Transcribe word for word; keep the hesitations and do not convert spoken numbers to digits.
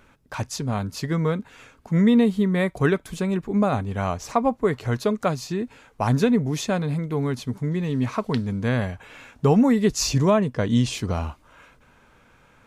같지만 지금은 국민의힘의 권력투쟁일 뿐만 아니라 사법부의 결정까지 완전히 무시하는 행동을 지금 국민의힘이 하고 있는데 너무 이게 지루하니까 이 이슈가.